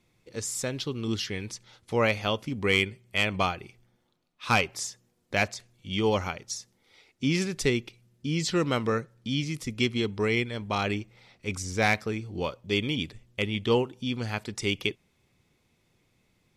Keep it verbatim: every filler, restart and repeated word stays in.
essential nutrients for a healthy brain and body. Heights. That's your Heights. Easy to take, easy to remember, easy to give your brain and body exactly what they need. And you don't even have to take it